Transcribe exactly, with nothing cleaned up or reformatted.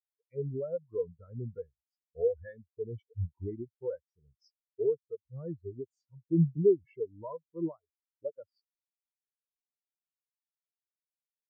and lab-grown diamond bands, all hand-finished and graded for excellence. Or surprise her with something blue she'll love for life, like a